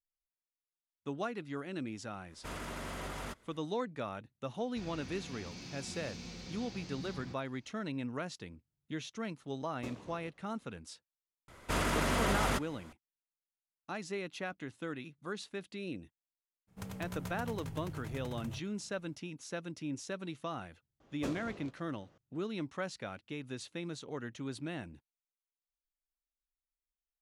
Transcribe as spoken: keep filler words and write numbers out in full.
The white of your enemies' eyes. For the Lord God, the Holy One of Israel, has said, you will be delivered by returning and resting, your strength will lie in quiet confidence. But you are not willing. Isaiah chapter thirty, verse fifteen. At the Battle of Bunker Hill on June seventeenth, seventeen seventy-five, the American colonel, William Prescott, gave this famous order to his men.